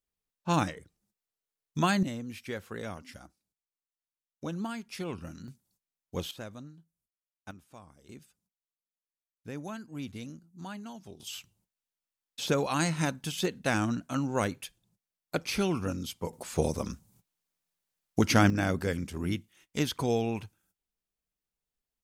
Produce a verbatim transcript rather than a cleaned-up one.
Hi, my name's Jeffrey Archer. When my children were seven and five, they weren't reading my novels. So I had to sit down and write a children's book for them, which I'm now going to read, is called